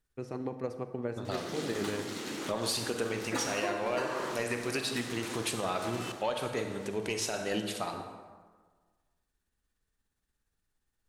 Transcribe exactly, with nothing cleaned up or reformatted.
Pensar numa próxima conversa pra responder, né? Vamos sim, que eu também tenho que sair agora, mas depois eu te ligo pra gente continuar, viu? Ótima pergunta, eu vou pensar nela e te falo.